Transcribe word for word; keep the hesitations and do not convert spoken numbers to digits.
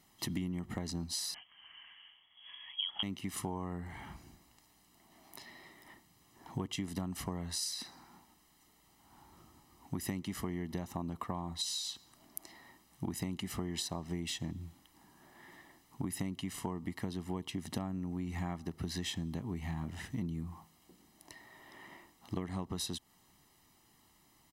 to be in your presence. Thank you for what you've done for us. We thank you for your death on the cross. We thank you for your salvation. We thank you for, because of what you've done, we have the position that we have in you. Lord, help us as